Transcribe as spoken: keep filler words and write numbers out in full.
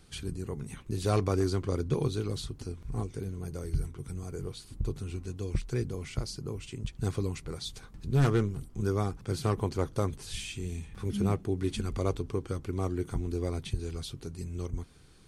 și din România. Deci Alba, de exemplu, are douăzeci la sută, altele nu mai dau exemplu, că nu are rost, tot în jur de douăzeci și trei, douăzeci și șase, douăzeci și cinci, ne-am fost la unsprezece la sută. Deci noi avem undeva personal contractant și funcționari publici în aparatul propriu a primarului cam undeva la cincizeci la sută din normă.